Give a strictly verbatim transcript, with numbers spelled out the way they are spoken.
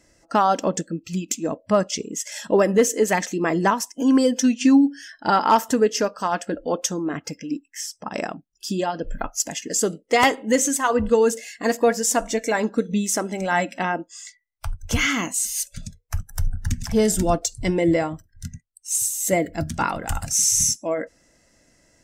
cart or to complete your purchase. Oh, and this is actually my last email to you, uh, after which your cart will automatically expire. Kia, the product specialist. So that this is how it goes. And of course, the subject line could be something like um, gas. Here's what Emilia said about us, or